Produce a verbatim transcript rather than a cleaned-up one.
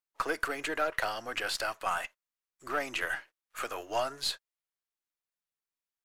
Click Grainger dot com or just stop by. Grainger, for the ones